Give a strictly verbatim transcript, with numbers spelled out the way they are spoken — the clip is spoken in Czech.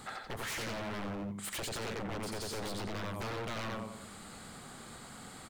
Ovšem v České republice se rozhodla velká